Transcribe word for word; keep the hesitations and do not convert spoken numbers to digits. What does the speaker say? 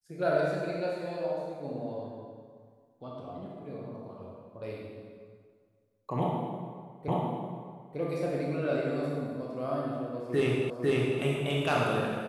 Sí, claro, esa película ha sido hace como cuatro años, creo, no me acuerdo, por ahí. ¿Cómo? Cre- Creo que esa película la dieron hace como cuatro años o algo así, una Sí, cosa así. sí, en, Encanto era.